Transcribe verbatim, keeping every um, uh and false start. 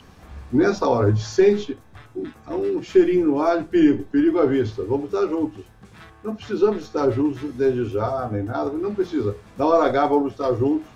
Nessa hora, a gente sente um, um cheirinho no ar de perigo, perigo à vista, vamos estar juntos. Não precisamos estar juntos desde já, nem nada, não precisa. Na hora H, vamos estar juntos,